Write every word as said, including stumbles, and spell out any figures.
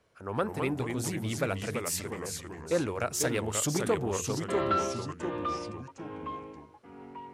hanno mantenendo così viva la tradizione. E allora saliamo subito a bordo.